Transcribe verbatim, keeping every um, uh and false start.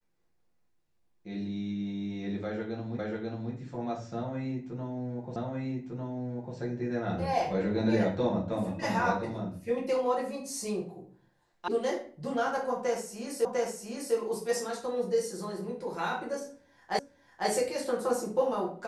Ele, ele vai jogando muito, vai jogando muita informação e tu não, não, e tu não consegue entender nada. É, Vai jogando ali, ó. porque Toma, o toma, filme é toma, vai rápido. O tomando. filme tem uma hora e vinte e cinco. Do, né? Do nada acontece isso, acontece isso, os personagens tomam decisões muito rápidas. Aí, aí você questiona, você fala assim, pô, mas o